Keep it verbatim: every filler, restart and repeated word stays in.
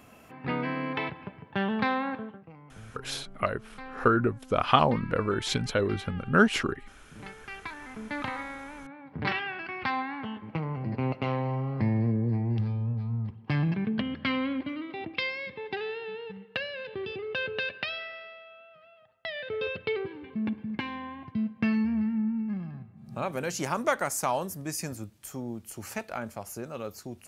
I've heard of the hound ever since I was in the nursery. Ja, wenn euch die Hamburger Sounds ein bisschen zu, zu, zu fett einfach sind oder zu,